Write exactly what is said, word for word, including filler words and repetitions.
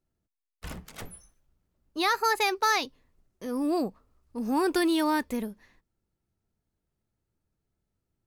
ヤッホー先輩。おお、本当に弱ってる。